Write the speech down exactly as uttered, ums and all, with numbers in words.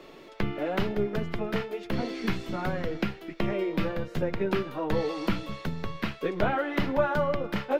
and the restful English countryside became their second home. They married well and